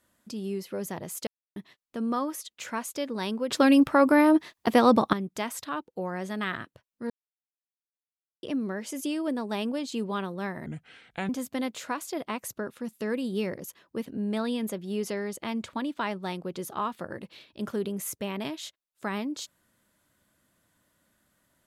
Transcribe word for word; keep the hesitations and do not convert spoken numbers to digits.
to use Rosetta Stone, the most trusted language learning program available on desktop or as an app. It immerses you in the language you want to learn and has been a trusted expert for thirty years with millions of users and twenty-five languages offered, including Spanish, French,